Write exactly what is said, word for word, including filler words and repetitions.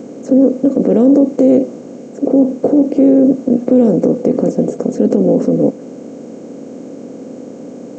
そのなんかブランドって高高級ブランドっていう感じなんですか？それともその